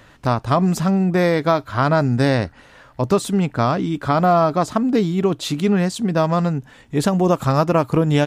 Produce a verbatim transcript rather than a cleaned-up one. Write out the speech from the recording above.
자, 다음 상대가 가나인데 어떻습니까? 이 가나가 삼 대 이로 지기는 했습니다만은 예상보다 강하더라 그런 이야기